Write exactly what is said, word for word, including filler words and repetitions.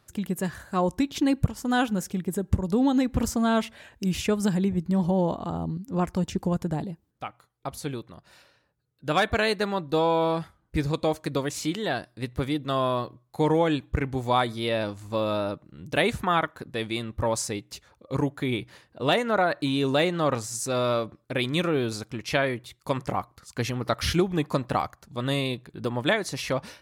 Наскільки це хаотичний персонаж, наскільки це продуманий персонаж, і що взагалі від нього а, варто очікувати далі. Так, абсолютно. Давай перейдемо до підготовки до весілля. Відповідно, король прибуває в Дрейфмарк, де він просить руки Лейнора, і Лейнор з Рейнірою заключають контракт, скажімо так, шлюбний контракт. Вони домовляються, що